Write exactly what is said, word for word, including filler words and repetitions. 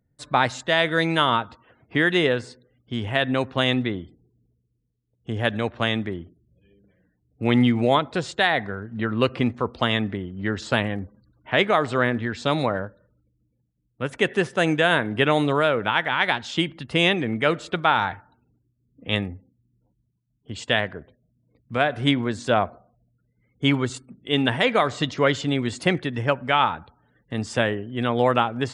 by staggering not. Here it is. He had no plan B. He had no plan B. When you want to stagger, you're looking for plan B. You're saying, Hagar's around here somewhere. Let's get this thing done. Get on the road. I, I got sheep to tend and goats to buy. And he staggered. But he was, uh, he was in the Hagar situation, he was tempted to help God and say, you know, Lord, I, this